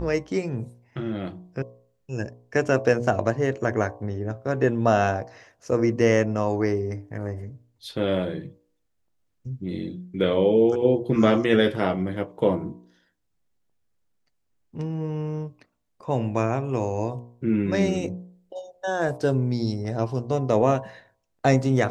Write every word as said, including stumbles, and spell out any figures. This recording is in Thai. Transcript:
ไวกิ้งเออเออนั่นแหละก็จะเป็นสามประเทศหลักๆนี้เนาะก็เดนมาร์กสวีเดนนอร์เวย์อะไรอย่างงี้ใช่นี่เดี๋ยวคุณบาสมีอะไรถามไหมครับก่อนอืมของบาสเหรออืไม่มไม่น่าจะมีครับคุณต้นแต่ว่าอันจริงๆอยาก